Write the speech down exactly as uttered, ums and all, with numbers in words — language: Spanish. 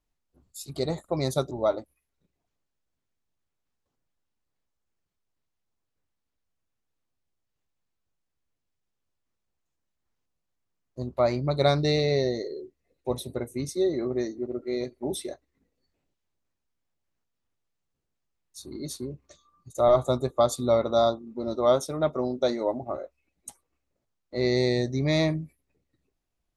Si quieres, comienza tú, vale. El país más grande por superficie, yo creo, yo creo que es Rusia. Sí, sí. Está bastante fácil, la verdad. Bueno, te voy a hacer una pregunta yo, vamos a ver. Eh, dime,